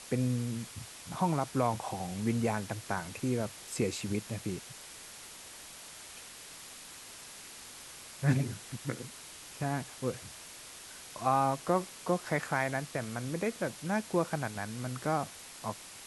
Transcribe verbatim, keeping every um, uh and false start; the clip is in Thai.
เป็นห้องรับรองของวิญญาณต่างๆที่แบบเสียชีวิตนะพี่ใช่เว้ยอ่าก็ก็คล้ายๆนั้นแต่มันไม่ได้แบบน่ากลัวขนาดนั้นมันก็ออก